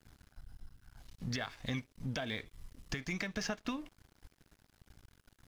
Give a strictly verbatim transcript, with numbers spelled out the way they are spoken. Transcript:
Ya, en, dale. ¿Te tienes que empezar tú?